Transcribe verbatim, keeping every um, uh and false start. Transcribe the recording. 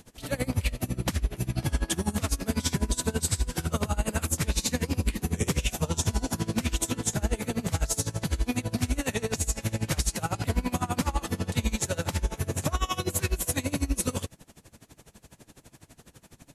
Geschenk. Du hast mein schönstes Weihnachtsgeschenk. Ich versuch nicht zu zeigen, was mit mir ist. Das gab immer noch diese Wahnsinnssehnsucht.